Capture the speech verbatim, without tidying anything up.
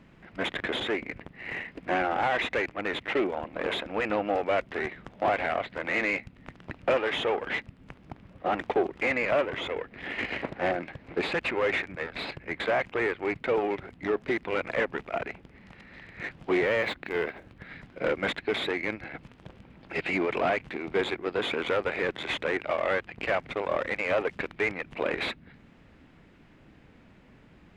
Mister Khaseed. Now, our statement is true on this, and we know more about the White House than any other source, unquote, any other source. And the situation is exactly as we told your people and everybody. We asked uh, uh, Mister Khaseed if he would like to visit with us as other heads of state are at the Capitol or any other convenient place.